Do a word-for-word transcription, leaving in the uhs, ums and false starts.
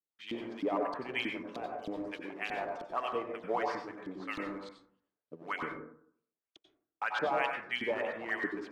use the opportunities and platforms that we have to elevate the voices and concerns of women. I tried to do that here with this